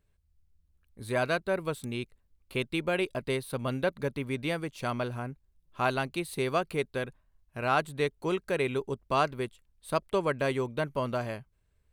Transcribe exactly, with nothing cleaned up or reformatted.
ਜ਼ਿਆਦਾਤਰ ਵਸਨੀਕ ਖੇਤੀਬਾੜੀ ਅਤੇ ਸਬੰਧਤ ਗਤੀਵਿਧੀਆਂ ਵਿੱਚ ਸ਼ਾਮਲ ਹਨ, ਹਾਲਾਂਕਿ ਸੇਵਾ ਖੇਤਰ ਰਾਜ ਦੇ ਕੁੱਲ ਘਰੇਲੂ ਉਤਪਾਦ ਵਿੱਚ ਸਭ ਤੋਂ ਵੱਡਾ ਯੋਗਦਾਨ ਪਾਉਂਦਾ ਹੈ।